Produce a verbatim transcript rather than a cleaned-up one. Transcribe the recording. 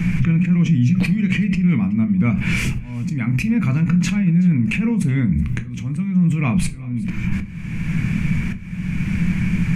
그래서 캐롯이 이십구 일에 케이티를 만납니다. 어, 지금 양 팀의 가장 큰 차이는 캐롯은 그래도 전성현 선수를 앞세운